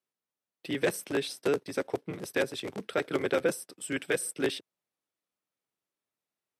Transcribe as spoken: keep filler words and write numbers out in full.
Die westlichste dieser Kuppen ist der sich in gut drei Kilometer west-südwestlich